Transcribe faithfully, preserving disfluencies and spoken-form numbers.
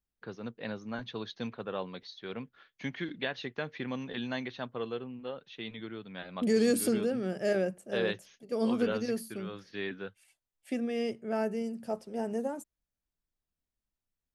kazanıp en azından çalıştığım kadar almak istiyorum. Çünkü gerçekten firmanın elinden geçen paraların da şeyini görüyordum, yani makbuzunu Görüyorsun değil görüyordum. mi? Evet, evet. Evet, Bir de onu o da birazcık sinir biliyorsun. bozucuydu. Firmaya verdiğin kat, yani neden